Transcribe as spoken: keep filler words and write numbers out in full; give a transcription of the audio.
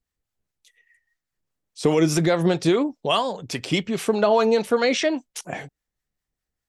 So what does the government do? Well, to keep you from knowing information,